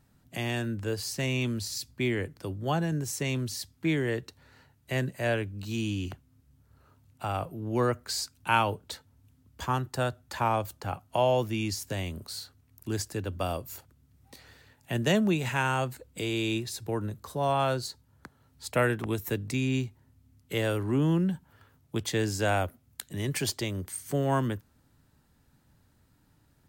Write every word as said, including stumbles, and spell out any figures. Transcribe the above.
and the same Spirit, the one and the same Spirit, energy, uh, works out, panta tavta, all these things listed above. And then we have a subordinate clause started with the di, erun, which is uh, an interesting form.